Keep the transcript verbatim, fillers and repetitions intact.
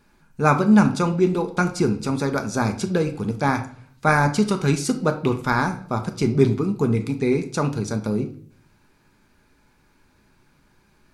là vẫn nằm trong biên độ tăng trưởng trong giai đoạn dài trước đây của nước ta và chưa cho thấy sức bật đột phá và phát triển bền vững của nền kinh tế trong thời gian tới.